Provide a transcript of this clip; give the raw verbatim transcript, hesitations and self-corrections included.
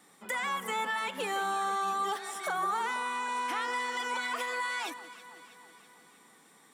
Dancing like you. Oh,